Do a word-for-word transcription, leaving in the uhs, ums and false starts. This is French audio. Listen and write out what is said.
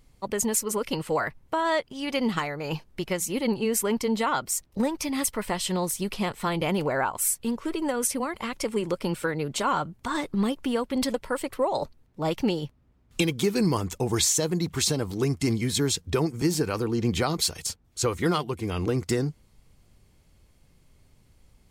business was looking for. But you didn't hire me because you didn't use LinkedIn Jobs. LinkedIn has professionals you can't find anywhere else, including those who aren't actively looking for a new job, but might be open to the perfect role, like me. In a given month, over seventy percent of LinkedIn users don't visit other leading job sites. So if you're not looking on LinkedIn...